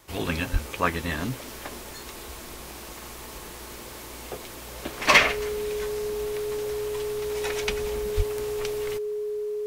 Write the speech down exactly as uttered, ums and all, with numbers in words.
holding it and plug it in.